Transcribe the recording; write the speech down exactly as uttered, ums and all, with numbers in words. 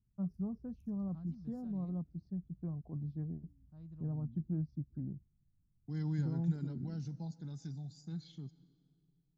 Ah, sinon, c'est chiant, la हाँ जी poussière, mais avec Bessaïd. la poussière, tu peux encore digérer हाँ इधर et la voiture peut circuler. Oui, oui, avec Donc, la, la- ouais, euh, je pense que la saison sèche,